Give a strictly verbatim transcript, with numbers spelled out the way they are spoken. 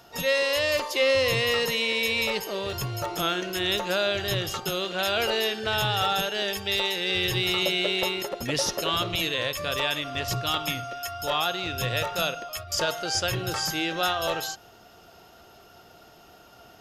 Cherry हो अनघड़ सुघड़ मेरी। निष्कामी रहकर यानी निष्कामी कुआरी रहकर सत्संग सेवा और